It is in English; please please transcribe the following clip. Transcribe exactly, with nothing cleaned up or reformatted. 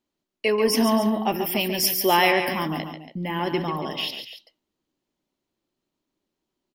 It was home of the famous Flyer Comet, now demolished.